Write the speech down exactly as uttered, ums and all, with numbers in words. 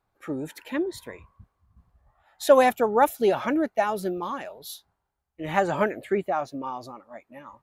proved chemistry. So after roughly one hundred thousand miles, and it has one hundred three thousand miles on it right now,